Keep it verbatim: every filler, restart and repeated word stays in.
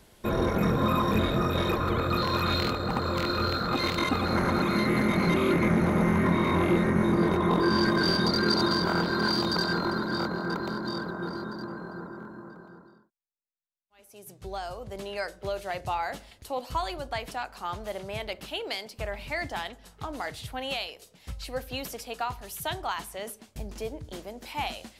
Blow, the New York blow-dry bar, told Hollywood Life dot com that Amanda came in to get her hair done on March twenty-eighth. She refused to take off her sunglasses and didn't even pay.